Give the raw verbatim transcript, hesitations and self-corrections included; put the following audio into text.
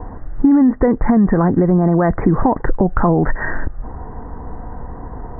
Humans don't tend to like living anywhere too hot or cold,